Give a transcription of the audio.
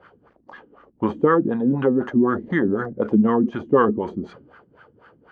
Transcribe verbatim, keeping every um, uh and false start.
We'll start an endeavor tour here at the Norwich Historical Society.